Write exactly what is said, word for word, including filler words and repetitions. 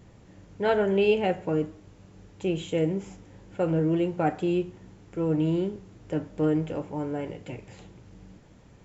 not only have politicians from the ruling party borne the brunt of online attacks